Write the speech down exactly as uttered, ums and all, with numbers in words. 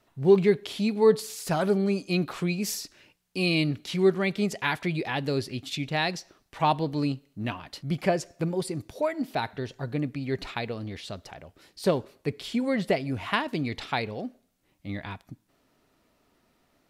Will your keywords suddenly increase in keyword rankings after you add those H two tags? Probably not, because the most important factors are going to be your title and your subtitle. So the keywords that you have in your title and your app